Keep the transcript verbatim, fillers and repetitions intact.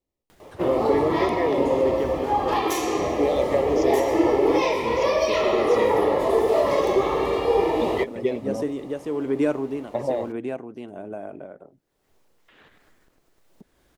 Ya, ya, sería, ya se volvería rutina, se Ajá. volvería rutina, la, la verdad.